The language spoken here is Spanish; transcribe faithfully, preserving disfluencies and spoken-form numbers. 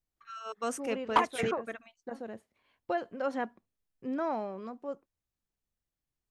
¿O vos qué cubrir puedes las pedir horas, permiso? las horas. Pues, o sea, no, no puedo.